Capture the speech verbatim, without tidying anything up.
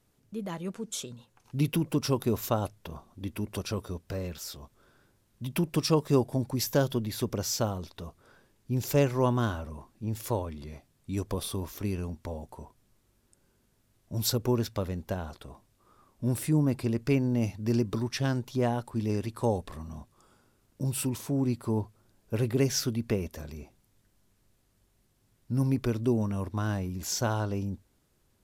di Dario Puccini. Di tutto ciò che ho fatto, di tutto ciò che ho perso, di tutto ciò che ho conquistato di soprassalto, in ferro amaro, in foglie, io posso offrire un poco. Un sapore spaventato, un fiume che le penne delle brucianti aquile ricoprono, un sulfurico regresso di petali. Non mi perdona ormai il sale in